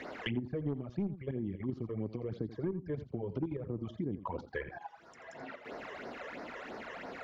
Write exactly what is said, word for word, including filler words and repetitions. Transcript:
El diseño más simple y el uso de motores excedentes podría reducir el coste.